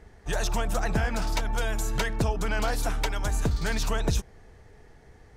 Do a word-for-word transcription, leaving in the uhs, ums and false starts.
Ja, ich grind für ein Daimler. Big Toe, bin ein Meister. Nenn ich grind nicht.